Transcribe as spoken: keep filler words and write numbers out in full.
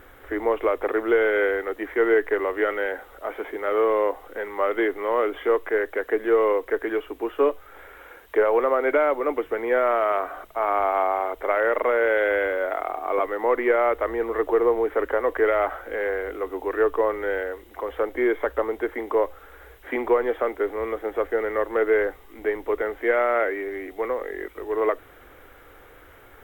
Vimos la terrible noticia de que lo habían eh, asesinado en Madrid, ¿no? El shock que, que aquello que aquello supuso, que de alguna manera, bueno, pues venía a traer eh, a la memoria también un recuerdo muy cercano, que era eh, lo que ocurrió con eh, con Santi exactamente cinco cinco años antes, ¿no? Una sensación enorme de, de impotencia y, y bueno, y recuerdo la